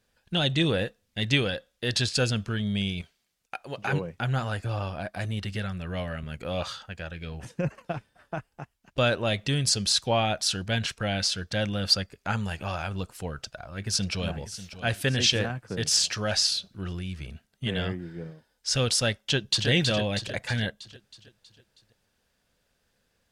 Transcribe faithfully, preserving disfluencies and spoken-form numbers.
No, I do it. I do it. It just doesn't bring me. I'm, I'm not like, oh, I, I need to get on the rower. I'm like, oh, I gotta go. But like doing some squats or bench press or deadlifts, like I'm like, oh, I look forward to that. Like it's enjoyable. Nice. enjoyable. I finish exactly. it. It's stress relieving, you there know? You go. So it's like j- today though, like I kind of,